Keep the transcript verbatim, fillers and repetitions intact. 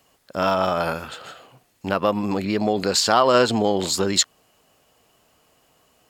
Uh, anàvem, hi havia moltes sales, molts de discos